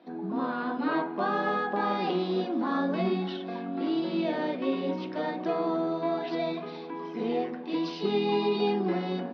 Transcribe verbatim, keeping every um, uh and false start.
Мама, папа и малыш, и овечка тоже, все к пещере мы